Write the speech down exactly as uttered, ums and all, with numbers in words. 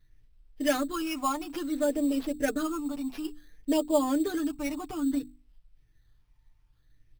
రాబోయే వాణిజ్య వివాదం వేసే ప్రభావం గురించి నాకు ఆందోళన పెరుగుతోంది.